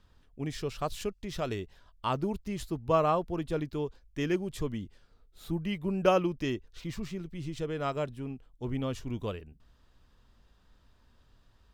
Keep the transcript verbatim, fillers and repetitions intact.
উনিশশো সাতষট্টি সালে আদুর্তি সুব্বা রাও পরিচালিত তেলুগু ছবি সুডিগুন্ডালুতে শিশুশিল্পী হিসেবে নাগার্জুন অভিনয় শুরু করেন।